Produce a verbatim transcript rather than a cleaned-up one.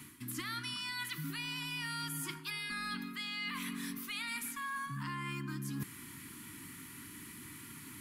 Tell me how it feels sitting up there, feeling so high, but too